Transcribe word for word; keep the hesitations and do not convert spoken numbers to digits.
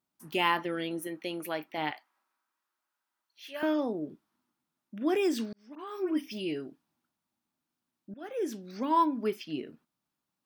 gatherings and things like that. Yo, what is wrong with you? What is wrong with you?